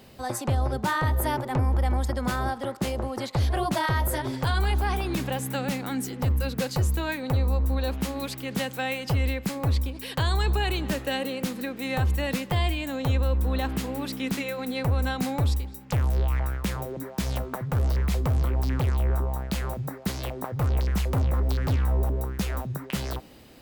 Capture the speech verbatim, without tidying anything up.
себе улыбаться, потому, потому что думала, вдруг ты будешь ругаться. А мой парень непростой, он сидит уж год шестой, у него пуля в пушке для твоей черепушки. А мой парень татарин, в любви авторитарин, у него пуля в пушке, ты у него на мушке.